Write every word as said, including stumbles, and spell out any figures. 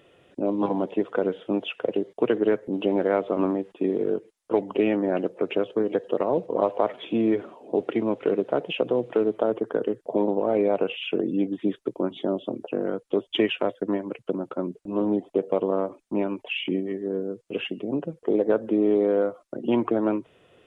normativ care sunt și care cu regret generează anumite probleme ale procesului electoral. Asta ar fi o primă prioritate și a doua prioritate care cumva iarăși există consens între toți cei șase membri până când numiți de Parlament și președinte legat de implementarea